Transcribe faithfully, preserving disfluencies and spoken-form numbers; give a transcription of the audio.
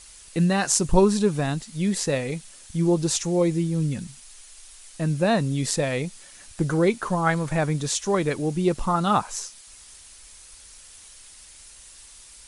In that supposed event, you say, you will destroy the Union. And then you say, the great crime of having destroyed it will be upon us.